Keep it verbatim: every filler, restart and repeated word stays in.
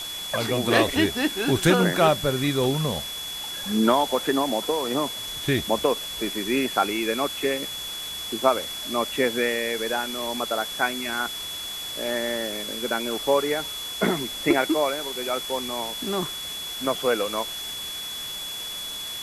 Ha encontrado, sí. ¿Usted nunca ha perdido uno? No, coche no, moto, hijo. Sí. Motos, sí, sí, sí, salí de noche, tú sabes, noches de verano, Mata las Cañas, eh, gran euforia, sin alcohol, ¿eh? Porque yo alcohol no, no, no suelo, no.